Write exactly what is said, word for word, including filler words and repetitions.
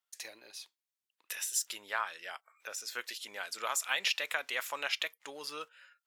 extern ist. Das ist genial, ja. Das ist wirklich genial. Also du hast einen Stecker, der von der Steckdose